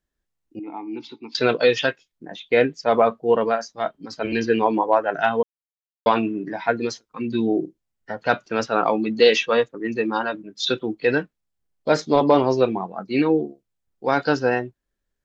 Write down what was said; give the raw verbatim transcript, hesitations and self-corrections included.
نبقى بنبسط نفسنا بأي شكل من الأشكال، سواء بقى كورة بقى، سواء مثلا ننزل نقعد مع بعض على القهوة. طبعا لحد مثلا عنده كبت مثلا أو متضايق شوية فبينزل معانا بنبسطه وكده، بس بنقعد بقى نهزر مع بعضينا و... وهكذا يعني.